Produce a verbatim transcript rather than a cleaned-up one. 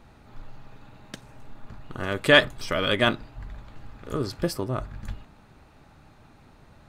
Okay, let's try that again. Oh, there's a pistol there.